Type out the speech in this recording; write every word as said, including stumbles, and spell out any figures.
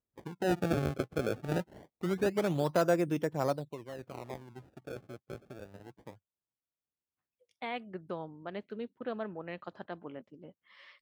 তুমি তো একবারে মোটা দাগে দুইটাকে আলাদা করবা, এটা আমার বুঝতে পারছি না, বুঝছো? একদম, মানে তুমি পুরো আমার মনের কথাটা বলে দিলে।